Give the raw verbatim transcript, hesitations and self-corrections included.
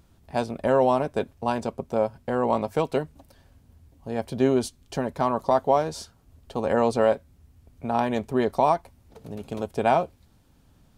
has an arrow on it that lines up with the arrow on the filter. All you have to do is turn it counterclockwise till the arrows are at nine and three o'clock, and then you can lift it out.